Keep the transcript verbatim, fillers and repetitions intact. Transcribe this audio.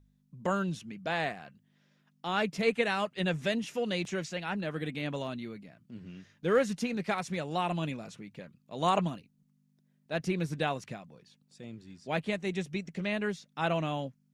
burns me bad, I take it out in a vengeful nature of saying, I'm never going to gamble on you again. Mm-hmm. There is a team that cost me a lot of money last weekend. A lot of money. That team is the Dallas Cowboys. Same easy. Why can't they just beat the Commanders? I don't know.